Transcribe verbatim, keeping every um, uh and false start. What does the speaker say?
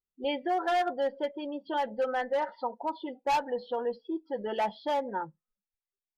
Les horaires de cette émission hebdomadaire sont consultables sur le site de la chaîne.